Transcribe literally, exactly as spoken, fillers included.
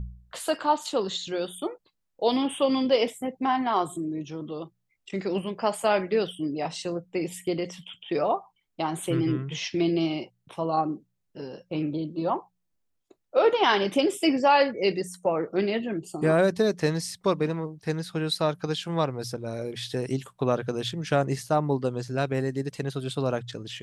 Kısa kas çalıştırıyorsun. Onun sonunda esnetmen lazım vücudu. Çünkü uzun kaslar biliyorsun yaşlılıkta iskeleti tutuyor. Yani Hı senin hı. düşmeni falan e, engelliyor. Öyle yani tenis de güzel e, bir spor. Öneririm Ya sana. evet evet, tenis spor. Benim tenis hocası arkadaşım var mesela. İşte ilkokul arkadaşım. Şu an İstanbul'da mesela belediyede tenis hocası olarak çalışıyor.